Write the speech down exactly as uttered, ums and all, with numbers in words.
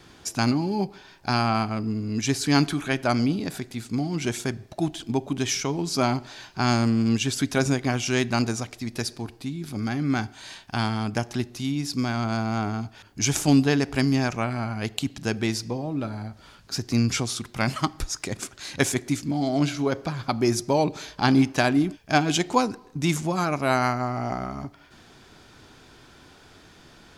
Stano, euh, je suis entouré d'amis, effectivement, j'ai fait beaucoup, beaucoup de choses, euh, je suis très engagé dans des activités sportives, même euh, d'athlétisme. Euh, j'ai fondé les premières euh, équipes de baseball. Euh, C'est une chose surprenante parce qu'effectivement, on ne jouait pas à baseball en Italie. Euh, je crois d'y voir... Euh,